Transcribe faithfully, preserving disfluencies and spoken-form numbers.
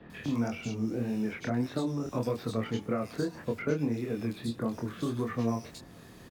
naszym y, mieszkańcom owoce Waszej pracy. W poprzedniej edycji konkursu zgłoszono